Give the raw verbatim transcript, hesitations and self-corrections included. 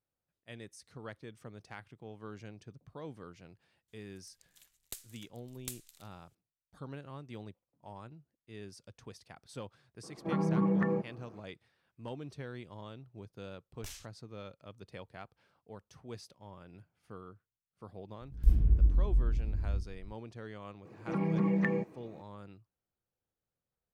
and it's corrected from the tactical version to the pro version, is the only uh, permanent on, the only on is a twist cap. So the six P X tactical handheld light, momentary on with the push press of the of the tail cap, or twist on for for hold on. The pro version has a momentary on with half click, full on